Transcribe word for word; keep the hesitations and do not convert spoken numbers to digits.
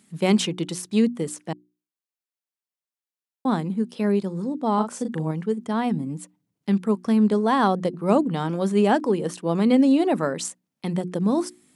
ventured to dispute this fact. One who carried a little box adorned with diamonds and proclaimed aloud that Grognon was the ugliest woman in the universe, and that the most